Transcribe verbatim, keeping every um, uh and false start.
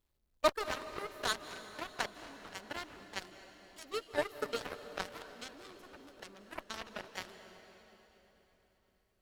ఒక వాక్యం సాధారణంగా పద్దెనిమిది రంధ్రాలు ఉంటాయి. ఇవి ఫోర్స్ వేగం ద్వారా నిర్ణయించబడిన క్రమంలో అమరబడతాయి.